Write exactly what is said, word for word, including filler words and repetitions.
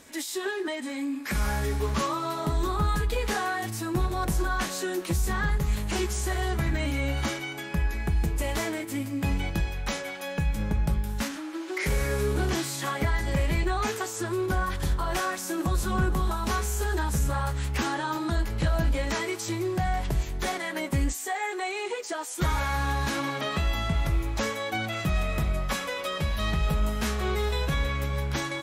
Düşünmedin, kaybol gider tüm umutlar, çünkü sen hiç sevmeyi denemedin. Kırılmış hayallerin ortasında ararsın, huzur bulamazsın asla. Karanlık gölgeler içinde denemedin sevmeyi hiç asla.